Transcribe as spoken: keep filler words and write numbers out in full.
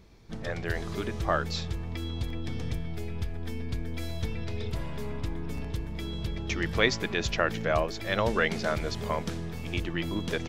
and their included parts. To replace the discharge valves and O-rings on this pump, you need to remove the